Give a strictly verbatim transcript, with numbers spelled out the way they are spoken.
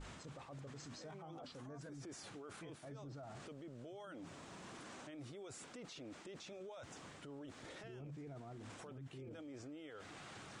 ست حضر بس مساحة عشان لازم عايز مساحة. To be born. And he was teaching, teaching what? To repent, for the kingdom is near.